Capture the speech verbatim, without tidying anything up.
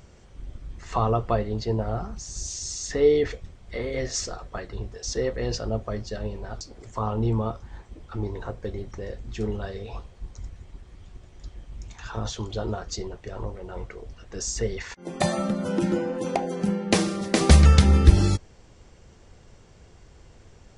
fala paiding china save as paiding the save as ana paijang ina file ni ma amin khat pedi te July kha sumjan na chin piano venang to the save